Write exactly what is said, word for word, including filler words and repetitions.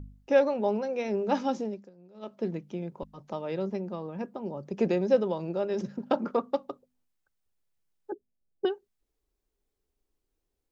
결국 먹는 게 응가 맛이니까 '응가 같은 느낌일 것 같다.' 막 이런 생각을 했던 것 같아. 그 냄새도 막 응가 냄새 나고.